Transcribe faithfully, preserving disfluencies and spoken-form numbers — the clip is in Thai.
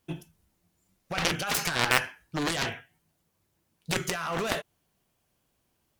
วันหยุดราชการนะรู้ยังหยุดยาวด้วย